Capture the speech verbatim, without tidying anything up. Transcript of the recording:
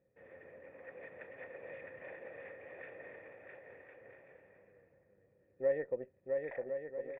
Right here, Kobe. Right here, Kobe. Right here, Kobe.